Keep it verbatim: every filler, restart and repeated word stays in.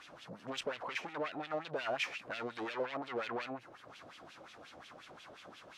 Which one, which one went on the dash? That was the yellow one or the red one?